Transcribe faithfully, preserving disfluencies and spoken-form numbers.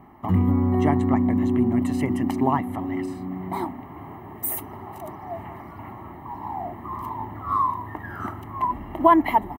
Judge Blackburn has been known to sentence life for less. No. One padlock.